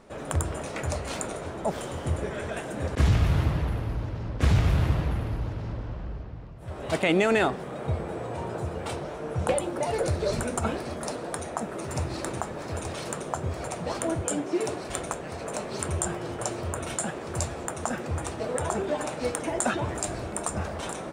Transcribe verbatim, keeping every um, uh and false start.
Okay, nil nil. Getting better, don't you think? That one in two. They're running back your ten shots.